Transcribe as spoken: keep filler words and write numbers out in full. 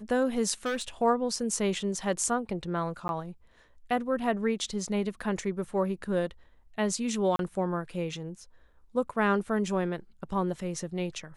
Though his first horrible sensations had sunk into melancholy, Edward had reached his native country before he could, as usual on former occasions, look round for enjoyment upon the face of nature.